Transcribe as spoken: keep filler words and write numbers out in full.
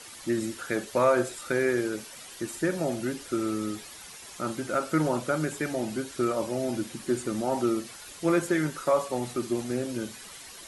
j'hésiterai pas et ce serait, et c'est mon but, euh, un but un peu lointain, mais c'est mon but euh, avant de quitter ce monde, euh, pour laisser une trace dans ce domaine